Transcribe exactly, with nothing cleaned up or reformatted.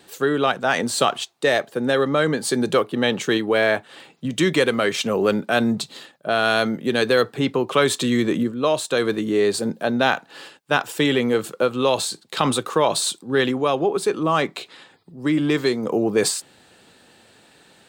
through like that in such depth. And there are moments in the documentary where you do get emotional, and and um, you know, there are people close to you that you've lost over the years, and and that that feeling of of loss comes across really well. What was it like reliving all this?